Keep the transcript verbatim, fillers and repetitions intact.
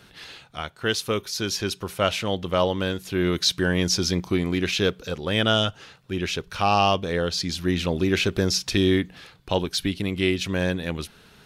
Uh, Chris focuses his professional development through experiences including Leadership Atlanta, Leadership Cobb, A R C's Regional Leadership Institute, public speaking engagement, and was